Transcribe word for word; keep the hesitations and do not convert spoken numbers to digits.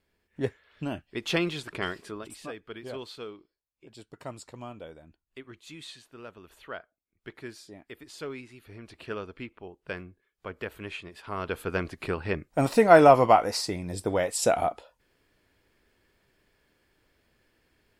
Yeah, no. It changes the character, like you say, but it's yeah. also... It, it just becomes Commando then. It reduces the level of threat, because yeah. if it's so easy for him to kill other people, then by definition it's harder for them to kill him. And the thing I love about this scene is the way it's set up.